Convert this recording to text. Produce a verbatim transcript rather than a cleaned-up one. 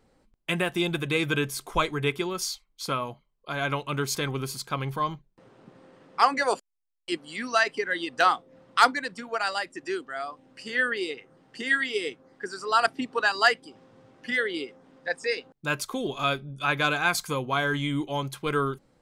And at the end of the day, that it's quite ridiculous. So I, I don't understand where this is coming from. I don't give a f if you like it or you don't. I'm going to do what I like to do, bro. Period. Period. Because there's a lot of people that like it. Period. That's it. That's cool. Uh, I got to ask, though, why are you on Twitter